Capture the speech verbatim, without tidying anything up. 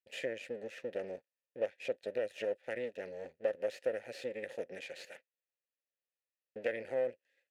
چشم گشودم و وحشت زده از جا پریدم و بر بستر حصیری خود نشستم. در این حال